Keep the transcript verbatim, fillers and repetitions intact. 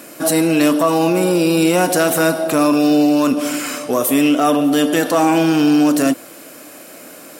لقوم يتفكرون وفي الأرض قطع متجاورات